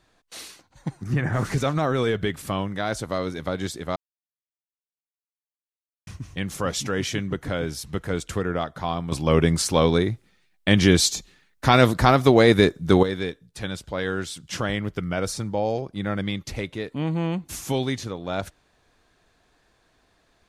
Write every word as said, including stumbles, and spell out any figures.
You know, because I'm not really a big phone guy. So if I was, if I just, if I in frustration because because Twitter dot com was loading slowly, and just kind of kind of the way that the way that tennis players train with the medicine ball, you know what I mean? Take it mm-hmm. fully to the left.